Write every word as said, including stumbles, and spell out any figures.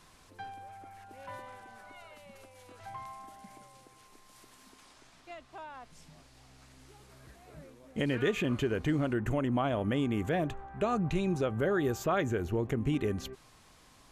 In addition to the two hundred twenty mile main event, dog teams of various sizes will compete in